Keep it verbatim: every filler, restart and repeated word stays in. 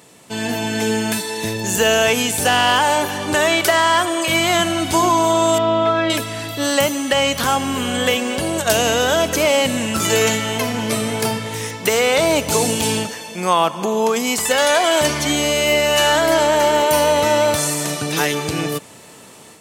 Rời xa nơi đang yên vui, lên đây thăm lính ở trên rừng, để cùng ngọt bùi sớ chia thành